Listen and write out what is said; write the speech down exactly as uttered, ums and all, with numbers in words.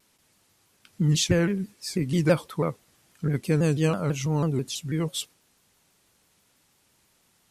Michel, c'est Guy Dartois, le Canadien adjoint de Tiburce.